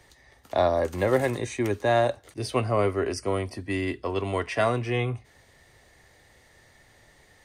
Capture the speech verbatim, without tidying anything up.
Uh, I've never had an issue with that. This one, however, is going to be a little more challenging.